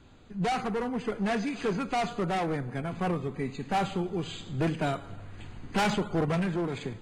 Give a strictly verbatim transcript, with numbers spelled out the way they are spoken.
دا خبرو مو شو نازی که زه تاسو ته دا وایم که نه فرض وکړئ چې تاسو اوس دلته تاسو قرباني جوړه شئ